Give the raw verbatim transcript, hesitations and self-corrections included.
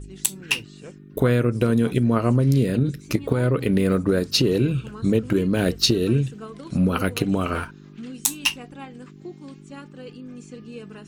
Kwero donyo i mwaka manyien ki kwero i neno dwe achiel me dwe me achiel mwaka ki mwaka.